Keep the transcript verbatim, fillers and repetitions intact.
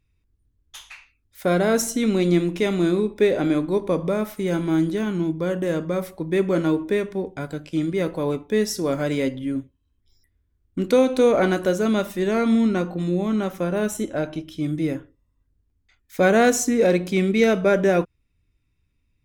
Farasi mwenye mkia mweupe ameogopa bafu ya manjano baada ya bafu kubebwa na upepo akakimbia kwa wepesi wa hali ya juu. Mtoto anatazama filamu na kumuona farasi akikimbia. Farasi alikimbia baada ya